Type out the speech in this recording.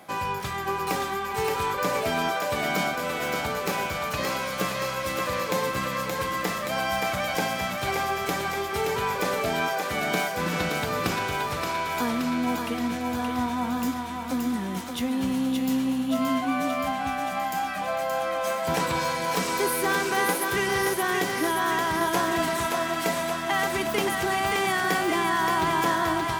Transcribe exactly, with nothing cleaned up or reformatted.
Everything's playing out.